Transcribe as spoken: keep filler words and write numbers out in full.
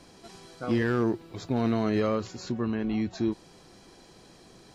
Yeah, what's going on, y'all? It's the Superman to YouTube.